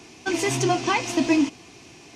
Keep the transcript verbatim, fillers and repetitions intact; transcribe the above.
System of pipes that bring